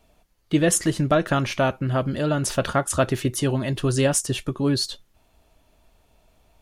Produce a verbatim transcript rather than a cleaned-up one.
Die westlichen Balkanstaaten haben Irlands Vertragsratifizierung enthusiastisch begrüßt.